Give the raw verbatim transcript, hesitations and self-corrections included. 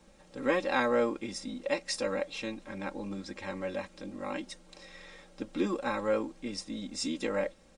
The red arrow is the X direction, and that will move the camera left and right. The blue arrow is the Z direction,